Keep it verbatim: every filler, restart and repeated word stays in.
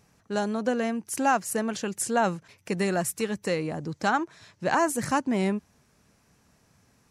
לענוד עליהם צלב, סמל של צלב, כדי להסתיר את יהדותם, ואז אחד מהם